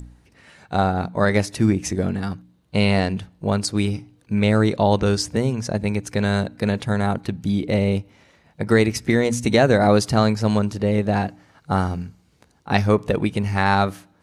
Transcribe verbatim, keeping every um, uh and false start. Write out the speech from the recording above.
uh, or I guess two weeks ago now. And once we marry all those things, I think it's gonna gonna turn out to be a a great experience together. I was telling someone today that um, I hope that we can have